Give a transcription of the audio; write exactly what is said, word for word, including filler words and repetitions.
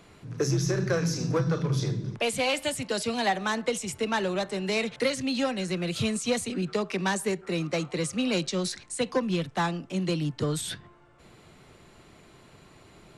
Es decir, cerca del cincuenta por ciento. Pese a esta situación alarmante, el sistema logró atender tres millones de emergencias y evitó que más de treinta y tres mil hechos se conviertan en delitos.